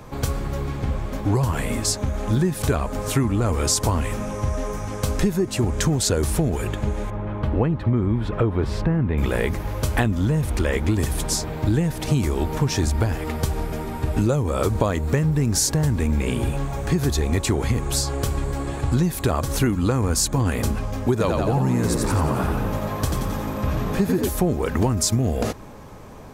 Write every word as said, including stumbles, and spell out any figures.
Rise, lift up through lower spine. Pivot your torso forward. Weight moves over standing leg and left leg lifts. Left heel pushes back. Lower by bending standing knee, pivoting at your hips. Lift up through lower spine with a warrior's power. Pivot forward once more.